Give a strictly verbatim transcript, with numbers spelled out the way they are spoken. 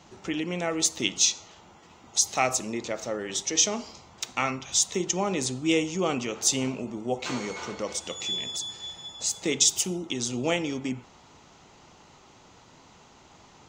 preliminary stage starts immediately after registration, and stage one is where you and your team will be working on your product document. Stage two is when you'll be